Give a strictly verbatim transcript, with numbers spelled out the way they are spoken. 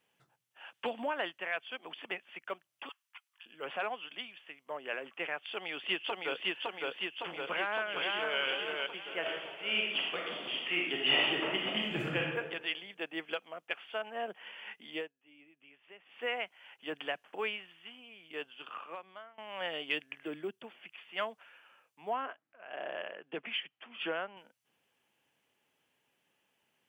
Pour moi, la littérature, mais aussi, mais c'est comme tout. Le salon du livre, c'est bon, il y a la littérature, mais aussi ça, mais aussi ça, mais aussi ça, mais ouvrage spécialistique. Il y a des livres de développement personnel, il y a des, des essais, il y a de la poésie, il y a du roman, il y a de, de l'autofiction. Moi, euh, depuis que je suis tout jeune,